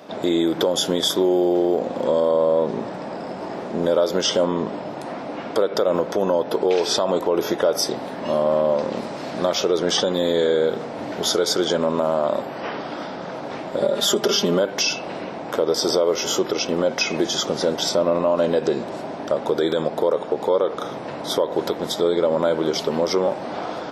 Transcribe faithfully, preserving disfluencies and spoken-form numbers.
I u tom smislu uh, ne razmišljam preterano puno o, o samoj kvalifikaciji. Uh, naše razmišljanje je usredsređeno na uh, sutrašnji meč. Kada se završi sutrašnji meč, bit će skoncentrisano na onaj nedelj. Tako da idemo korak po korak, svaku utakmicu da odigramo najbolje što možemo.